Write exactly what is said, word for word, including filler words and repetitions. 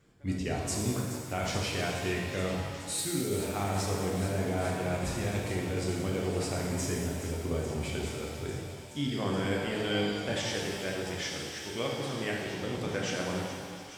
Mit játszunk? Társasjáték, szülőháza vagy melegágyát jelképező magyarországi cégnek a tulajdonos vezetői. Így van, én társasági tervezéssel is foglalkozom, játékok bemutatásával,